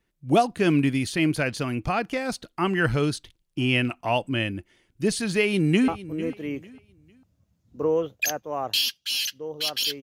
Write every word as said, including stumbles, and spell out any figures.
Welcome to the Same Side Selling Podcast. I'm your host, Ian Altman. This is a new... new, new, new, new, new. Bros Etwar, twenty twenty-three